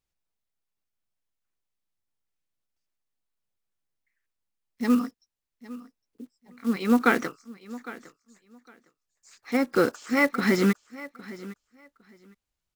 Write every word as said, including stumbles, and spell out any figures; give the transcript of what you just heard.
でも、でも、もう今からでも、もう今からでも、もう今からでも、早く、早く始め、早く始め、早く始め。